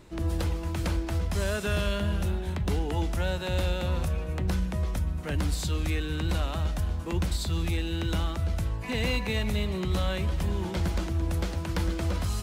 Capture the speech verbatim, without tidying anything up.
Brother, oh brother, friendsu illa, booksu illa, hege ninlayitu.